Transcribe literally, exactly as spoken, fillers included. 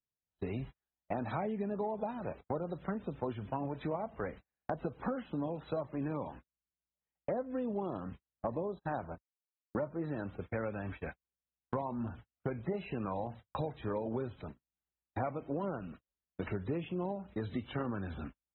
See? And how are you going to go about it? What are the principles upon which you operate? That's a personal self-renewal. Every one of those habits represents a paradigm shift from traditional cultural wisdom. Habit one, the traditional is determinism.